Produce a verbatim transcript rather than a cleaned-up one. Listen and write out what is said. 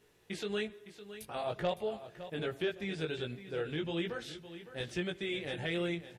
Recently, uh, a couple in their fifties that is in, they're new believers, and Timothy and Haley